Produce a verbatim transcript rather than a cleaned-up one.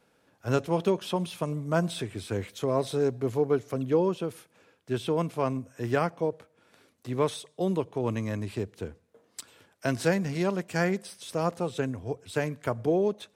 En dat wordt ook soms van mensen gezegd, zoals uh, bijvoorbeeld van Jozef, de zoon van Jacob, die was onderkoning in Egypte. En zijn heerlijkheid, staat er, zijn, zijn kaboot